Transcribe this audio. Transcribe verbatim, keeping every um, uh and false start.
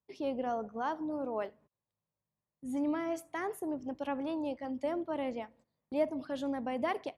я играла главную роль. Занимаясь танцами в направлении контемпорари, летом хожу на байдарке,